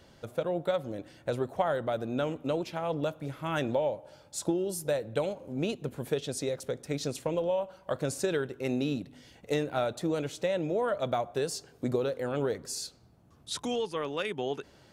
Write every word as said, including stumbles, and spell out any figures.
The federal government as required by the No, No Child Left Behind law. Schools that don't meet the proficiency expectations from the law are considered in need. And uh, to understand more about this, we go to Aaron Riggs. Schools are labeled